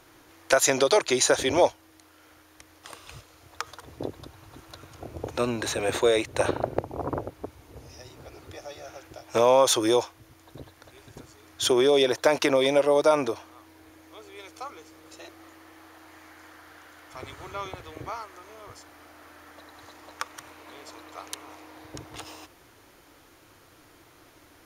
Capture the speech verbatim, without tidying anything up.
Está haciendo torque y se afirmó. ¿Dónde se me fue? Ahí está. Ahí, cuando empieza ahí a saltar. No, subió. Subió y el estanque no viene rebotando. No, si viene estable. Sí. A ningún lado viene tumbando, ni nada. Viene soltando.